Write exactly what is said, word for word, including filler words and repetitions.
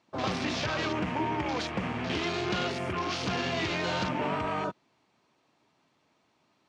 освещают путь, и нас душа и дома.